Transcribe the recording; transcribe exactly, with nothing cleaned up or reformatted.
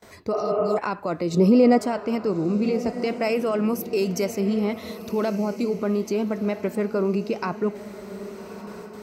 तो अगर आप कॉटेज नहीं लेना चाहते हैं तो रूम भी ले सकते हैं। प्राइस ऑलमोस्ट एक जैसे ही हैं, थोड़ा बहुत ही ऊपर नीचे हैं, बट मैं प्रेफर करूँगी कि आप लोग